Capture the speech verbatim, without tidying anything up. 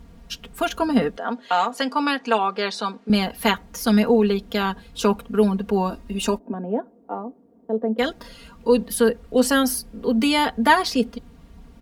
Först kommer huden. Ja. Sen kommer ett lager som, med fett som är olika tjockt beroende på hur tjock man är. Ja. Helt enkelt. Och, så, och, sen, och det, där sitter